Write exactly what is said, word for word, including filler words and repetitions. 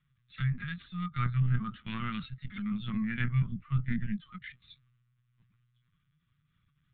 საინტერესოა გაზომნება თუ არა ასეთი განაზომიერება უფრო დიდ რიცხვებშიც.